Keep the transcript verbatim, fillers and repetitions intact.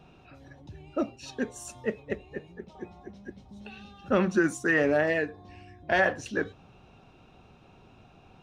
I'm just saying. I'm just saying. I had, I had to slip.